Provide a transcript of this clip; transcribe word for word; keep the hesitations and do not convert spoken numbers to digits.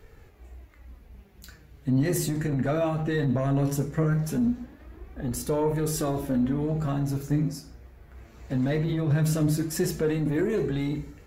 And yes, you can go out there and buy lots of products and, and starve yourself and do all kinds of things. And maybe you'll have some success, but invariably